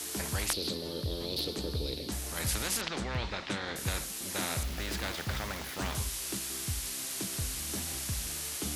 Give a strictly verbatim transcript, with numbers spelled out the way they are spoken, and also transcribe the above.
and racism are, are also percolating. Right. So this is the world that they're that that these guys are coming from.